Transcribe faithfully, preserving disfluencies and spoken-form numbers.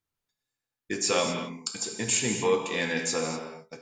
It's um it's an interesting book, and it's a, a